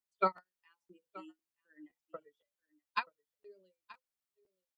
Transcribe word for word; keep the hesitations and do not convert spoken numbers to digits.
start asking me to be her next protege. I was clearly, I was clearly